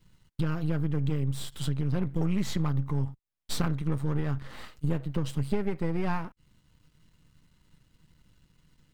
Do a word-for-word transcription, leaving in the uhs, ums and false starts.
για, για video games το Sekiro. Θα είναι πολύ σημαντικό σαν κυκλοφορία, γιατί το στοχεύει η εταιρεία